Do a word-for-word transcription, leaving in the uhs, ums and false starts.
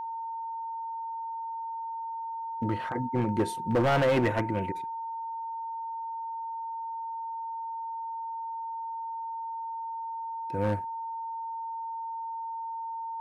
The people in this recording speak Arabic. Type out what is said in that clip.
بيحجم الجسم، بمعنى ايه بيحجم الجسم؟ تمام.